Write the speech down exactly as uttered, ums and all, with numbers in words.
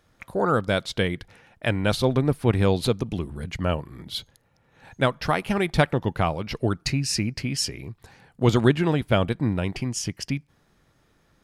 corner of that state and nestled in the foothills of the Blue Ridge Mountains. Now, Tri-County Technical College, or T C T C, was originally founded in nineteen sixty.